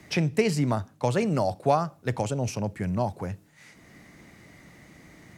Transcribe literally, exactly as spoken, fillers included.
centesima cosa innocua, le cose non sono più innocue.